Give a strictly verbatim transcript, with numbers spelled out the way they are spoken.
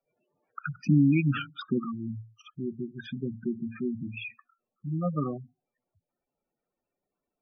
Как ты не веришь, сказал он, что это государь, это следующий. Ну, наоборот.